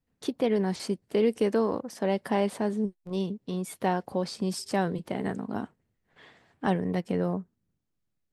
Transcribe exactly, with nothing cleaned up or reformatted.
来てるの知ってるけど、それ返さずにインスタ更新しちゃうみたいなのがあるんだけど、